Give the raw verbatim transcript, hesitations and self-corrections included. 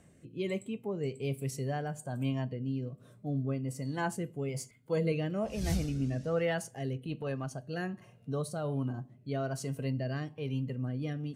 Y el equipo de F C Dallas también ha tenido un buen desenlace, pues, pues le ganó en las eliminatorias al equipo de Mazatlán dos a uno, y ahora se enfrentarán el Inter Miami